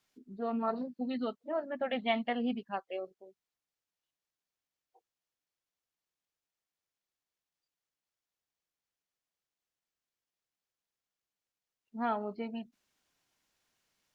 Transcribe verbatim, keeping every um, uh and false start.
जो normal movies होती है उनमें थोड़े जेंटल ही दिखाते हैं उनको। हाँ मुझे भी।